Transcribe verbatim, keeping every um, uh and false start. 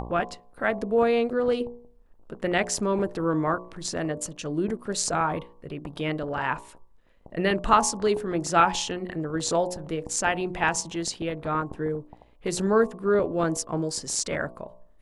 "What?" cried the boy angrily. But the next moment the remark presented such a ludicrous side that he began to laugh. And then, possibly from exhaustion and the result of the exciting passages he had gone through, his mirth grew at once almost hysterical.